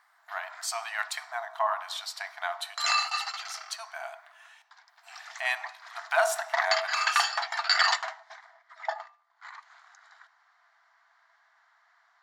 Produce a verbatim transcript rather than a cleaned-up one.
Right, so that your two-mana card is just taking out two tokens, which isn't too bad. And the best that can happen is...